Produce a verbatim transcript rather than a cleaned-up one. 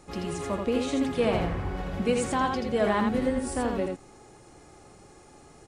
For patient care, they started their ambulance service.